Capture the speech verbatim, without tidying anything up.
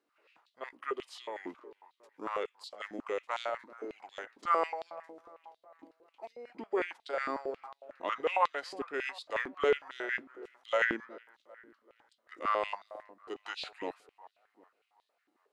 Not good at all. Right, so then we'll go bam, all the way down. All the way down. I know I missed a piece, don't blame me. Blame um, the dishcloth.